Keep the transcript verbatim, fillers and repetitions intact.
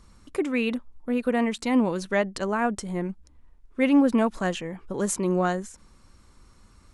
He could read, or he could understand what was read aloud to him. Reading was no pleasure, but listening was.